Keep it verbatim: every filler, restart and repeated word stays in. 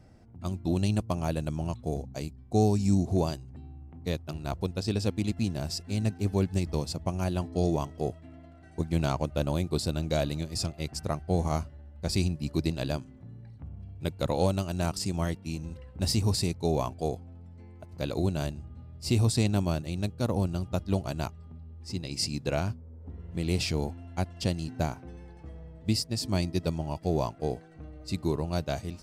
Ang tunay na pangalan ng mga Ko ay Ko Yu Huan. Kaya't nang napunta sila sa Pilipinas eh nag-evolve na ito sa pangalang Ko Wang Ko. Huwag nyo na akong tanongin kung saan nanggaling yung isang extrang Ko ha, kasi hindi ko din alam. Nagkaroon ng anak si Martin na si Jose Ko Wang Ko. At kalaunan, si Jose naman ay nagkaroon ng tatlong anak, sina Isidra, Melesio at Chanita. Business-minded ang mga Ko Wang Ko. Siguro nga dahil